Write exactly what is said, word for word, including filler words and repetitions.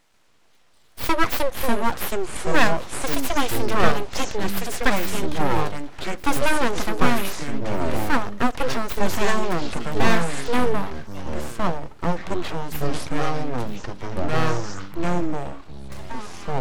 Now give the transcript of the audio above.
Watson for Watson for well, the situation regarding prisoners suspected in Jordan. There's no longer the way. Before, all controls there's no longer the way. No more. Before, all controls there's no longer the way. No more.